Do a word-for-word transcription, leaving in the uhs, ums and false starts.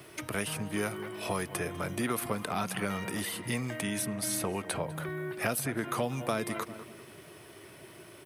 sprechen wir heute, mein lieber Freund Adrian und ich, in diesem Soul Talk. Herzlich willkommen bei die